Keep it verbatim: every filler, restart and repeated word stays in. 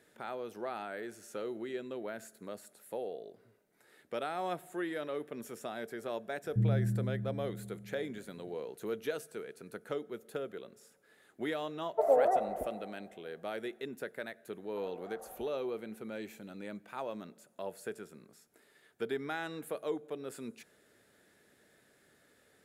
Powers rise, so we in the West must fall. But our free and open societies are better placed to make the most of changes in the world, to adjust to it and to cope with turbulence. We are not threatened fundamentally by the interconnected world with its flow of information and the empowerment of citizens. The demand for openness and